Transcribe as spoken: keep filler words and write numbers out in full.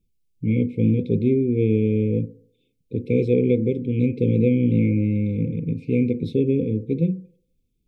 معاك في النقطة دي. وكنت عايز أقول لك برضو إن أنت مادام يعني في عندك إصابة أو كده،